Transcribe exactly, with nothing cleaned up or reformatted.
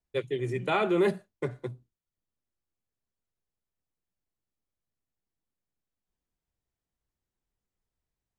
Deve ter visitado, né?